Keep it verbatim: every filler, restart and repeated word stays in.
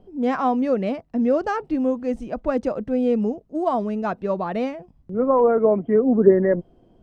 မြန်အောင်မြို့နယ်အမျိုးသားဒီမိုကရေစီအဖွဲ့ချုပ်အတွင်းရေးမှူးဦးအောင်ဝင်းကပြောပါတယ်။ရွေးကောက်ပွဲကော်မရှင်ဥပဒေနဲ့